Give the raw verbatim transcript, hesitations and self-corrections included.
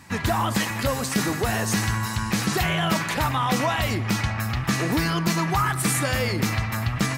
The doors are closed to the west. They'll come our way. We'll be the ones to say